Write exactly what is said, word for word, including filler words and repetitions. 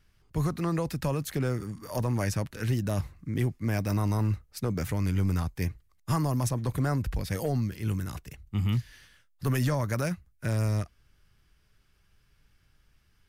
På sjuttonhundraåttiotalet skulle Adam Weishaupt rida ihop med en annan snubbe från Illuminati. Han har en massa dokument på sig om Illuminati. Mm-hmm. De är jagade. Eh,